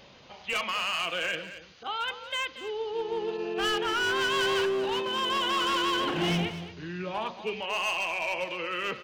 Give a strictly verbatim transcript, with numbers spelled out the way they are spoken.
Chiamare donne giusta da comare la comare